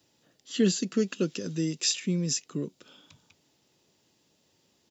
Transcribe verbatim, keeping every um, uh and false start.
Here's a quick look at the extremist group.